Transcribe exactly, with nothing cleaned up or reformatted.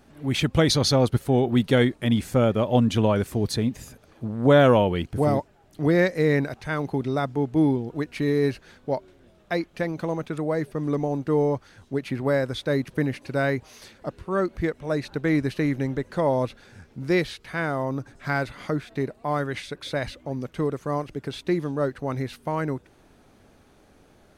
We should place ourselves before we go any further on July the fourteenth. Where are we? Well, we're in a town called La Bourboule, which is, what, eight, ten kilometres away from Le Mont d'Or, which is where the stage finished today. Appropriate place to be this evening because this town has hosted Irish success on the Tour de France, because Stephen Roche won his final